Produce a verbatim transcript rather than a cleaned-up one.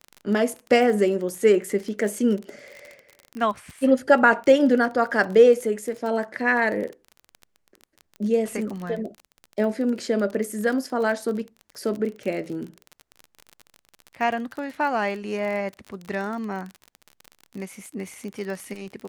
Mas pesa em você, que você fica assim Nossa. aquilo fica batendo na tua cabeça e que você fala: "Cara" e é Sei assim, como é. chama é um filme que chama Precisamos Falar sobre sobre Kevin. Cara, nunca ouvi falar. Ele é tipo drama, nesse nesse sentido assim, tipo